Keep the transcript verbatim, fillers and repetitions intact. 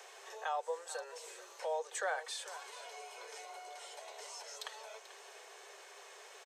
albums and all the tracks.